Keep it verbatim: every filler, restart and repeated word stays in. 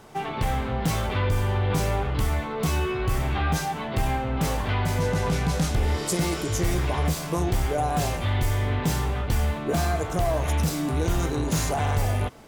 Take a trip on a boat ride, right across to the other side.